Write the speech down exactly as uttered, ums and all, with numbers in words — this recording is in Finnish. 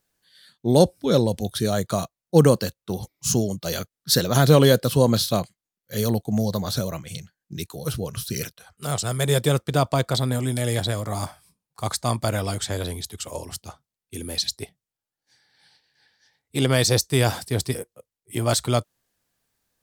loppujen lopuksi aika odotettu suunta, ja selvähän se oli, että Suomessa ei ollut kuin muutama seura, mihin Niku olisi voinut siirtyä. No jos nämä mediatiedot pitää paikkansa, niin oli neljä seuraa, kaksi Tampereella, yksi Helsingistä, yksi Oulusta ilmeisesti. Ilmeisesti, ja tietysti Jyväskylä